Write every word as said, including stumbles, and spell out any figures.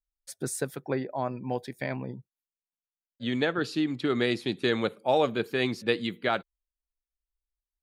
specifically on multifamily. You never seem to amaze me, Tim, with all of the things that you've got